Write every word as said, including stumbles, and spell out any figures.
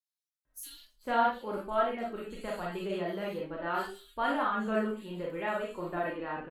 சாத் ஒரு பாலின குறிப்பிட்ட பண்டிகை அல்ல என்பதால் பல ஆண்களும் இந்த விழாவை கொண்டாடுகிறார்கள்.